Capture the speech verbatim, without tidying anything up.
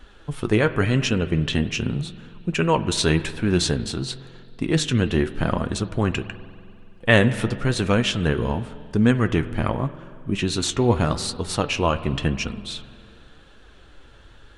For the apprehension of intentions which are not perceived through the senses, the estimative power is appointed, and for the preservation thereof, the memorative power, which is a storehouse of such like intentions.